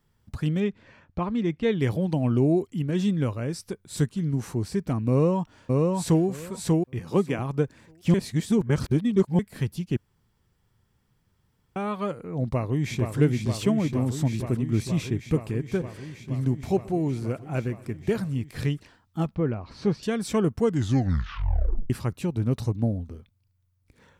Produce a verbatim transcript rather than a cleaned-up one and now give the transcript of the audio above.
Primés, parmi lesquels les ronds dans l'eau imaginent le reste, ce qu'il nous faut c'est un mort, mort, sauf, sauf et regarde, qui ont obtenu de critiques et ont paru chez Fleuve Éditions et dont sont disponibles aussi chez Pocket. Ils nous proposent avec Dernier Cri un polar social sur le poids des origines et fractures de notre monde.